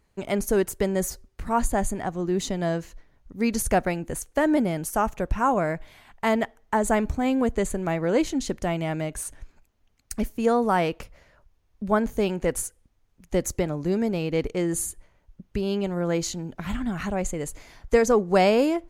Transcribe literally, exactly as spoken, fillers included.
And so it's been this process and evolution of rediscovering this feminine, softer power. And as I'm playing with this in my relationship dynamics, I feel like one thing that's that's been illuminated is being in relation. I don't know, how do I say this? There's a way